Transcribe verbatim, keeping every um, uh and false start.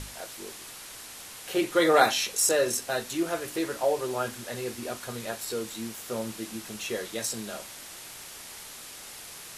Absolutely. Kate Gregorash says, uh, do you have a favorite Oliver line from any of the upcoming episodes you've filmed that you can share? Yes and no.